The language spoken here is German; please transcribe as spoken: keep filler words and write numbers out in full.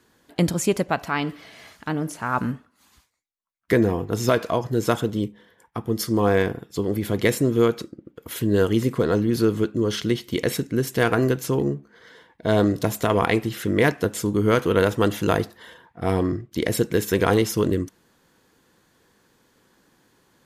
interessierte Parteien an uns haben. Genau, das ist halt auch eine Sache, die ab und zu mal so irgendwie vergessen wird. Für eine Risikoanalyse wird nur schlicht die Asset-Liste herangezogen, ähm, dass da aber eigentlich viel mehr dazu gehört oder dass man vielleicht ähm, die Asset-Liste gar nicht so in dem